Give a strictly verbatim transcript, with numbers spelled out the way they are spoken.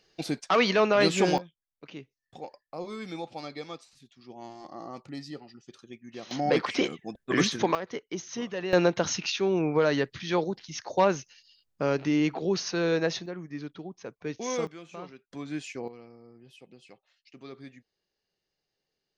Ah oui, là on arrive. Bien sûr, moi. Ok. Ah oui, oui, mais moi prendre un gamma, c'est toujours un, un, un plaisir, hein, je le fais très régulièrement. Bah écoutez, puis, euh, bon, juste pour m'arrêter, essayez d'aller à une intersection où voilà, il y a plusieurs routes qui se croisent, euh, des grosses euh, nationales ou des autoroutes, ça peut être ouais, sympa. Bien sûr, je vais te poser sur, euh, bien sûr, bien sûr, je te pose à côté du